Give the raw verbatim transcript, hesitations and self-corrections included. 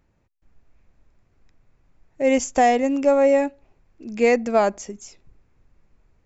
рестайлинговая гэ двадцать